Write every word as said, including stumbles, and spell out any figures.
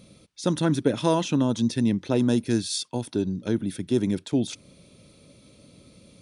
Sometimes a bit harsh on Argentinian playmakers, often overly forgiving of tools.